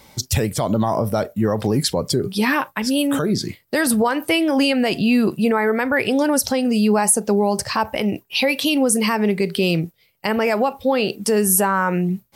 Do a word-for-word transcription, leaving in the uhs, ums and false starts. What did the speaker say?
take Tottenham out of that Europa League spot too. Yeah, I mean, it's crazy. There's one thing, Liam, that you, you know, I remember England was playing the U S at the World Cup and Harry Kane wasn't having a good game. And I'm like, at what point does um,